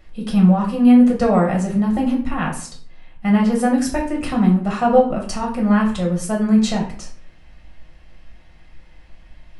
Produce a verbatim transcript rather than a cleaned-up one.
He came walking in at the door as if nothing had passed, and at his unexpected coming the hubbub of talk and laughter was suddenly checked.